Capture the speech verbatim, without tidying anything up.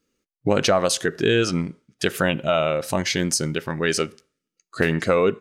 what JavaScript is and different uh, functions and different ways of creating code.